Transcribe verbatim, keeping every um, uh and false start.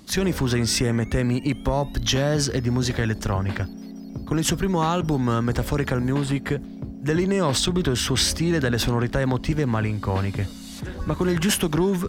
fuse insieme temi hip hop, jazz e di musica elettronica. Con il suo primo album, Metaphorical Music, delineò subito il suo stile dalle sonorità emotive e malinconiche, ma con il giusto groove